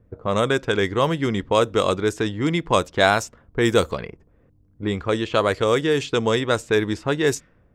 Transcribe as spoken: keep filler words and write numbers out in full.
کانال تلگرام یونیپاد به آدرس یونیپادکست پیدا کنید. لینک های شبکه های اجتماعی و سرویس های